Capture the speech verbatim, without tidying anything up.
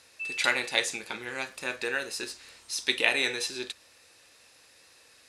to try to entice him to come here to have dinner. This is spaghetti, and this is a